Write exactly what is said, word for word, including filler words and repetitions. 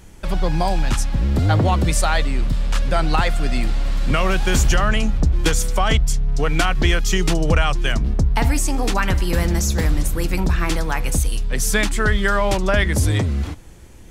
difficult moments, I've walked beside you, done life with you. Know that this journey, this fight, would not be achievable without them. Every single one of you in this room is leaving behind a legacy. A century-year-old legacy